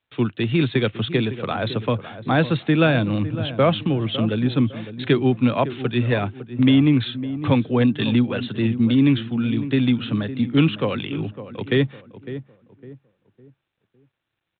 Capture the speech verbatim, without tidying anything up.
Det er helt sikkert forskelligt for dig. Så for mig så stiller jeg nogle spørgsmål, som der ligesom skal åbne op for det her meningskongruente liv, altså det meningsfulde liv, det liv, som at de ønsker at leve. Okay?